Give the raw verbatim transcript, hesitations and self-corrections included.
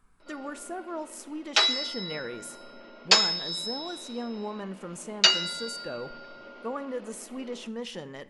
There were several Swedish missionaries. One, a zealous young woman from San Francisco, going to the Swedish mission at